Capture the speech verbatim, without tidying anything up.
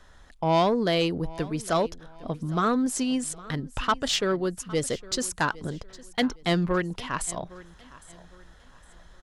All lay with the result of Malmsey's and Papa Sherwood's visit to Scotland and Embrun Castle.